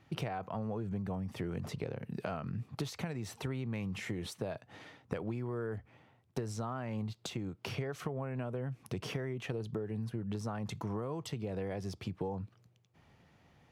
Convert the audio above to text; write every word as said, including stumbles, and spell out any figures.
recap on what we've been going through and together. Um, just kind of these three main truths that that we were designed to care for one another, to carry each other's burdens. We were designed to grow together as his people,